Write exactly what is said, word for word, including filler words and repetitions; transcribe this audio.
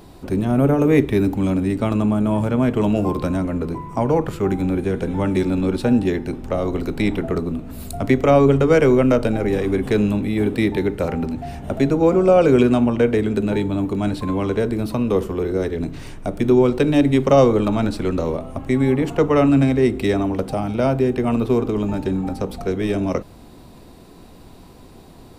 ഞാനൊരാളെ wait ചെയ്ത് നിൽക്കുമ്പോഴാണ് ഈ കാണുന്ന മനോഹരമായിട്ടുള്ള മുഹൂർത്തം ഞാൻ കണ്ടത്. അവിടെ ഓട്ടോറിക്ഷ ഓടിക്കുന്ന ഒരു ചേട്ടൻ വണ്ടിയിൽ നിന്ന് ഒരു സഞ്ചിയായിട്ട് പ്രാവുകൾക്ക് തീറ്റിട്ട് കൊടുക്കുന്നു. അപ്പോൾ ഈ പ്രാവുകളുടെ വരവ് കണ്ടാൽ തന്നെ അറിയാം ഇവർക്ക് എന്നും ഈ ഒരു തീറ്റ കിട്ടാറുണ്ടെന്ന്. അപ്പോൾ ഇതുപോലുള്ള ആളുകൾ നമ്മളുടെ ഇടയിലുണ്ടെന്ന് അറിയുമ്പോൾ നമുക്ക് മനസ്സിന് വളരെയധികം സന്തോഷമുള്ളൊരു കാര്യമാണ്. അപ്പോൾ ഇതുപോലെ തന്നെ ആയിരിക്കും ഈ പ്രാവുകളുടെ മനസ്സിലുണ്ടാവുക. അപ്പോൾ ഈ വീഡിയോ ഇഷ്ടപ്പെടുകയാണെന്നുണ്ടെങ്കിൽ ലൈക്ക് ചെയ്യുക. നമ്മുടെ ചാനൽ ആദ്യമായിട്ട് കാണുന്ന സുഹൃത്തുക്കളെന്ന് വെച്ചാൽ സബ്സ്ക്രൈബ് ചെയ്യാൻ മറക്കും.